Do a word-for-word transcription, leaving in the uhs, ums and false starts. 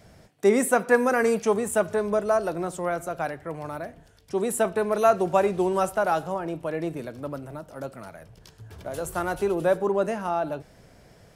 तेवीस सप्टेंबर आणि चोवीस सप्टेंबरला लग्न सोहळ्याचा कार्यक्रम होणार आहे। चोवीस सप्टेंबरला दुपारी दोन वाजता राघव आणि परिणीती लग्नबंधनात अडकणार आहेत। राजस्थानातील उदयपूरमध्ये हा लग्न